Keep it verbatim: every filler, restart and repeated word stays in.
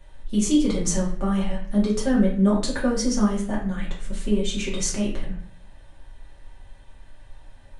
He seated himself by her and determined not to close his eyes that night for fear she should escape him.